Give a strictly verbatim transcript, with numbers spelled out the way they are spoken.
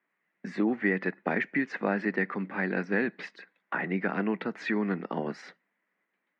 So wertet beispielsweise der Compiler selbst einige Annotationen aus.